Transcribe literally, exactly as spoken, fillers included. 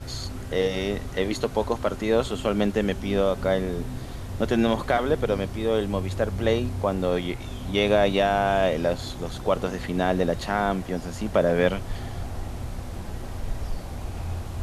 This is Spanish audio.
Eh, he visto pocos partidos, usualmente me pido acá el... No tenemos cable, pero me pido el Movistar Play cuando llega ya los, los cuartos de final de la Champions, así, para ver